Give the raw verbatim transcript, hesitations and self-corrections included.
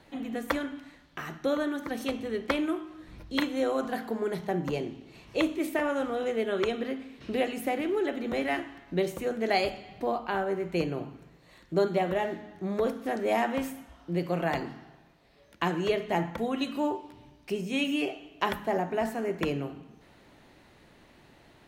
Invitación a toda nuestra gente de Teno y de otras comunas también. Este sábado nueve de noviembre realizaremos la primera versión de la Expo Ave de Teno, donde habrán muestras de aves de corral, abierta al público que llegue hasta la plaza de Teno.